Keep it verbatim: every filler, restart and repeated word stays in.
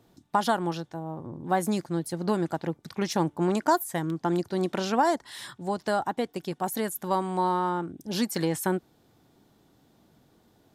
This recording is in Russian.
пожар может возникнуть в доме, который подключен к коммуникациям, но там никто не проживает. Вот опять-таки посредством жителей СНТ